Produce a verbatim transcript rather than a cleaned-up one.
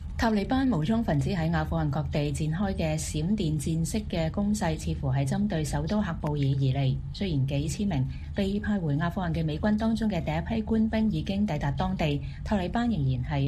塔利班武裝分子喺阿富汗各地展開嘅閃電戰式嘅攻勢，似乎係針對首都喀布爾而嚟。雖然幾千名被派回阿富汗嘅美軍當中嘅第一批官兵已經抵達當地，塔利班仍然係